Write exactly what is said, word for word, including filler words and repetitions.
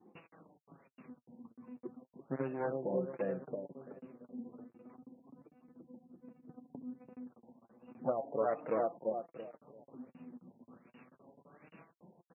quattro, quattro, quattro.